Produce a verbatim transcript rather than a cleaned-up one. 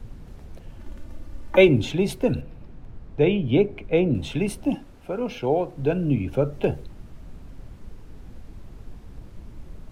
Ensligste. De gikk ensligste for å se den nyfødte.